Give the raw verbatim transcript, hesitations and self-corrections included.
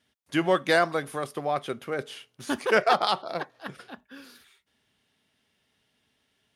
Do more gambling for us to watch on Twitch.